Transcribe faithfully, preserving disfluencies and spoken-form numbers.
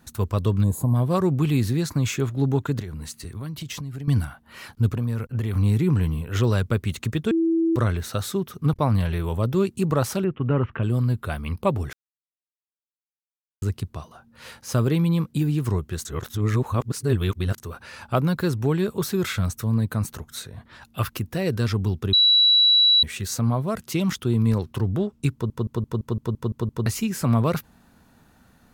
Подобные самовару были известны еще в глубокой древности, в античные времена. Например, древние римляне, желая попить кипяток, брали сосуд, наполняли его водой и бросали туда раскаленный камень, побольше. Закипало. Со временем и в Европе стёрся уже ухабстельвое белятство, однако с более усовершенствованной конструкцией. А в Китае даже был припоминающий самовар тем, что имел трубу и под под под под под под под под под самовар